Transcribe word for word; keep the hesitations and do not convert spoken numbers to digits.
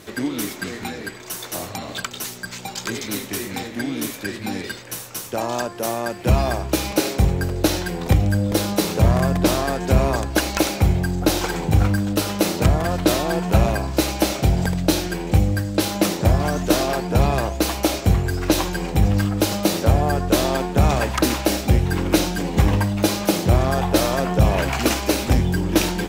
Du liebst mich nicht. Aha. Ich lieb dich nicht, du liebst dich nicht. Da, da, da. Da, da, da. Da, da, da. Da, da, da. Da, da, da. Ich lieb dich nicht, du liebst mich nicht. Da, da, da. Ich lieb dich nicht, du liebst mich